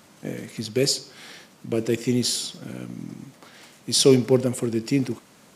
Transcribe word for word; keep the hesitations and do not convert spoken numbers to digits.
uh, his best. But I think it's, um, it's so important for the team to